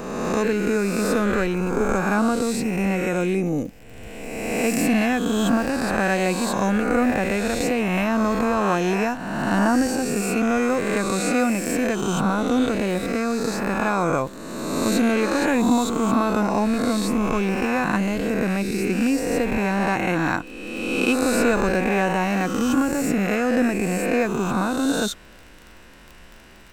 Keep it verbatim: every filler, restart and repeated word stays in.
Δελτίο ειδήσεων του ελληνικού προγράμματος η Δίνα Γερολίμου. Έξι νέα κρούσματα της παραλλαγής Όμικρον κατέγραψε η Νέα Νότια Ουαλία ανάμεσα σε σύνολο διακόσια εξήντα κρούσματων το τελευταίο εικοσιτετράωρο. Ο συνολικός αριθμός κρούσματων Όμικρον στην πολιτεία ανέρχεται μέχρι στιγμής σε τριάντα ένα. είκοσι από τα τριάντα ένα κρούσματα συνδέονται με την αιστεία κρούσματων στα